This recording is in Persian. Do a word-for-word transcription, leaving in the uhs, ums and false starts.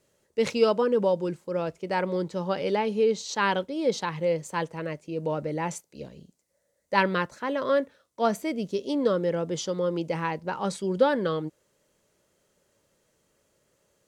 به خیابان باب‌الفرات که در منتها علیه شرقی شهر سلطنتی بابل است بیایید. در مدخل آن قاصدی که این نامه را به شما می دهد و آسوردان نام